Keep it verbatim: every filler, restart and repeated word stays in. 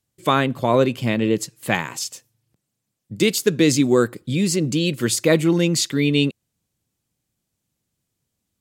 Find quality candidates fast. Ditch the busy work. Use Indeed for scheduling, screening,